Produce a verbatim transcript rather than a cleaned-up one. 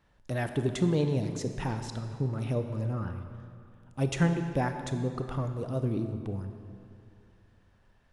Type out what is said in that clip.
and after the two maniacs had passed on whom I held mine eye, I turned it back to look upon the other Evilborn.